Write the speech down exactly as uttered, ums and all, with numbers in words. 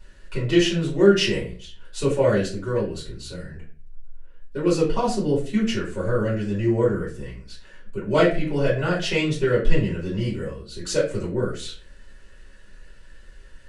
Conditions were changed, so far as the girl was concerned. There was a possible future for her under the new order of things, but white people had not changed their opinion of the Negroes, except for the worse.